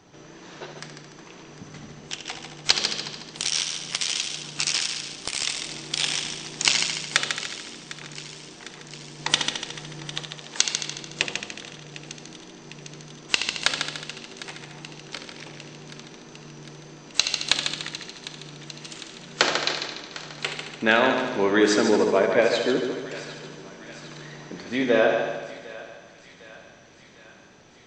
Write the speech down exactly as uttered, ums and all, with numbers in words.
Now, we'll reassemble the bypass screw. And to do that,